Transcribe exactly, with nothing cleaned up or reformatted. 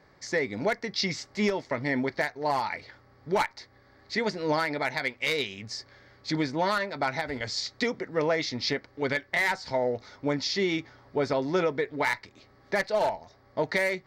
Sagan? What did she steal from him with that lie? What? She wasn't lying about having AIDS. She was lying about having a stupid relationship with an asshole when she was a little bit wacky. That's all, okay?